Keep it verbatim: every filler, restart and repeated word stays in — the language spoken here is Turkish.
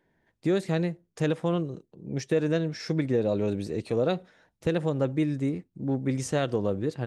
Diyoruz ki hani telefonun müşteriden şu bilgileri alıyoruz biz ek olarak. Telefonda bildiği bu bilgisayar da olabilir.